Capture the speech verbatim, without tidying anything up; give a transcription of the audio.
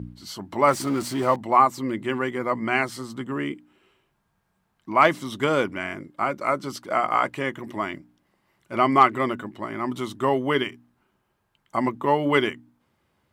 Just a blessing to see her blossom and get ready to get her master's degree. Life is good, man. I, I just, I, I can't complain. And I'm not going to complain. I'm going to just go with it. I'm going to go with it.